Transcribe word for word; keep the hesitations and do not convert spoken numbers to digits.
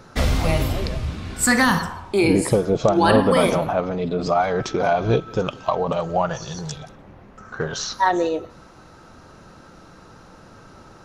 with Sagat is because if I know that win. I don't have any desire to have it, then why would I want it in me, Chris? I mean,